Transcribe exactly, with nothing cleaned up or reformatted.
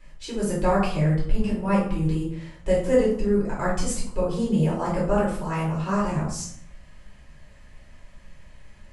She was a dark-haired, pink-and-white beauty that flitted through artistic bohemia like a butterfly in a hothouse.